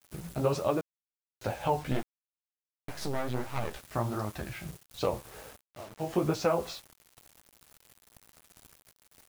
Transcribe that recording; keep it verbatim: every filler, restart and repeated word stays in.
and those other to help you maximize your height from the rotation. So um, hopefully this helps.